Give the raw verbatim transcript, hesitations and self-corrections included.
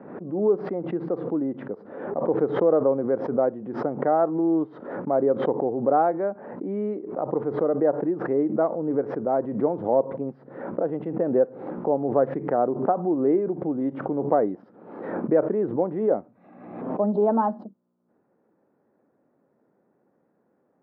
duas cientistas políticas, a professora da Universidade de São Carlos, Maria do Socorro Braga, e a professora Beatriz Rey, da Universidade Johns Hopkins, para a gente entender como vai ficar o tabuleiro político no país. Beatriz, bom dia. Bom dia, Márcio.